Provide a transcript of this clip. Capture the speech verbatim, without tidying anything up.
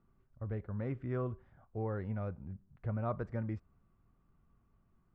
or Baker Mayfield, or, you know, coming up it's going to be